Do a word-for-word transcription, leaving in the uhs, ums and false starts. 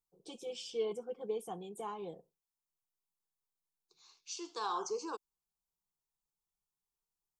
这就是就会特别想念家人。是的，我觉得这种